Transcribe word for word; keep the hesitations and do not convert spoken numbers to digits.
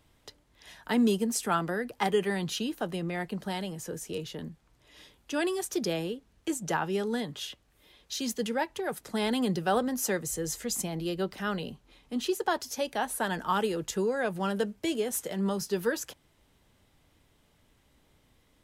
I'm Megan Stromberg, Editor-in-Chief of the American Planning Association. Joining us today is Davia Lynch. She's the Director of Planning and Development Services for San Diego County, and she's about to take us on an audio tour of one of the biggest and most diverse